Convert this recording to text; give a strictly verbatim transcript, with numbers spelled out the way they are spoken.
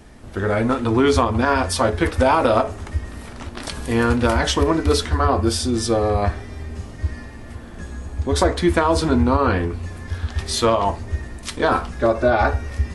Figured I had nothing to lose on that, so I picked that up. And uh, actually, when did this come out? This is, uh, looks like two thousand nine. So, yeah, got that.